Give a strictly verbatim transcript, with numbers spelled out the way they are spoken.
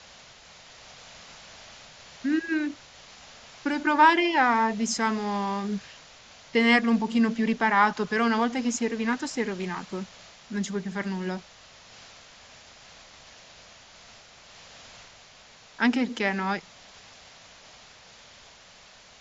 Mm, Vorrei provare a, diciamo, tenerlo un pochino più riparato, però una volta che si è rovinato, si è rovinato. Non ci puoi più fare nulla. Anche perché no,